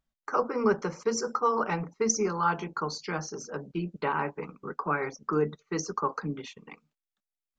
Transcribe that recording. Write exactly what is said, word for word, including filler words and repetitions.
Coping with the physical and physiological stresses of deep diving requires good physical conditioning.